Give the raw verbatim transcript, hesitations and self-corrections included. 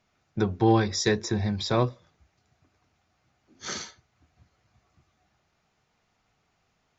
The boy said to himself.